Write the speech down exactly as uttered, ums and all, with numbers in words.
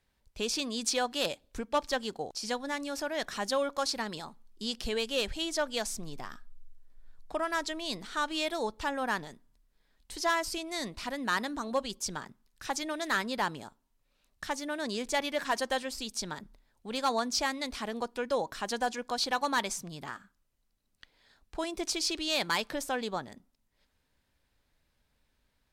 대신 이 지역에 불법적이고 지저분한 요소를 가져올 것이라며 이 계획에 회의적이었습니다. 코로나 주민 하비에르 오탈로라는 투자할 수 있는 다른 많은 방법이 있지만 카지노는 아니라며 카지노는 일자리를 가져다 줄 수 있지만 우리가 원치 않는 다른 것들도 가져다 줄 것이라고 말했습니다. 포인트 칠십이의 마이클 설리번은